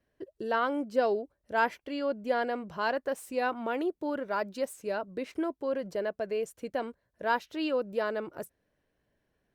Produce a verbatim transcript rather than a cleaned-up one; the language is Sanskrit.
लाञ्जौ राष्ट्रियोद्यानं भारतस्य मणिपुर राज्यस्य बिष्णुपुर जनपदे स्थितं राष्ट्रियोद्यानम् अस्ति।